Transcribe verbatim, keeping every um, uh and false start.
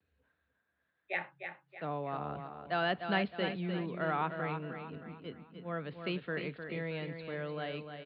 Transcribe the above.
So, uh, no, that's nice that you are offering it more of a safer experience where, like,